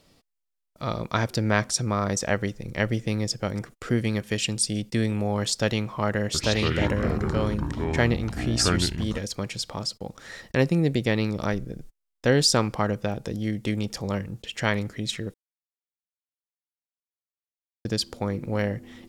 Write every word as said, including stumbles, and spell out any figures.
Um, I have to maximize everything. Everything is about improving efficiency, doing more, studying harder, studying, studying better, better, and going, going, trying to increase your speed to... as much as possible. And I think in the beginning, I there is some part of that that you do need to learn to try and increase your to this point where